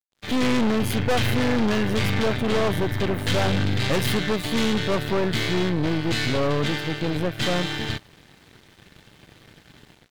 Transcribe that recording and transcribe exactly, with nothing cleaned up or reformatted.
Qui même si parfument, elles explorent tous leurs êtres de femmes. Elles se peaufinent, parfois elles fument, elles déplorent des trucs qu'elles affament.